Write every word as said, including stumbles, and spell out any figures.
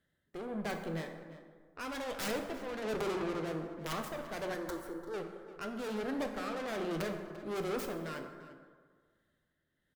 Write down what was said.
உண்டாக்கின. அவனை அழைத்து போனவர்களில் ஒருவன் வாசல் கதவண்டை சென்று அங்கே இருந்த காவலாளியிடம் ஏதோ சொன்னான்.